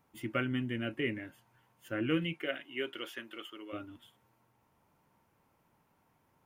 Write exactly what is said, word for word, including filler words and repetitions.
Principalmente en Atenas, Salónica y otros centros urbanos.